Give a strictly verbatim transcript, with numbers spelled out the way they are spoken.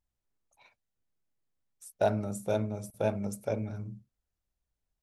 استنى استنى استنى استنى.